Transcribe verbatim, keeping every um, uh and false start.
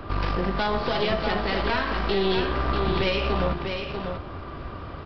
Entonces cada usuario se acerca y ve como ve como